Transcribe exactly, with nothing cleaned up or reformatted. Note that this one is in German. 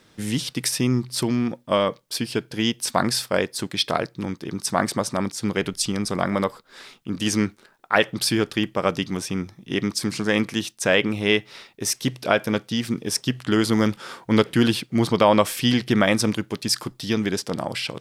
wichtig sind, um äh, Psychiatrie zwangsfrei zu gestalten und eben Zwangsmaßnahmen zu reduzieren, solange wir noch in diesem alten Psychiatrieparadigma sind, eben zum schlussendlich zeigen, hey, es gibt Alternativen, es gibt Lösungen und natürlich muss man da auch noch viel gemeinsam darüber diskutieren, wie das dann ausschaut.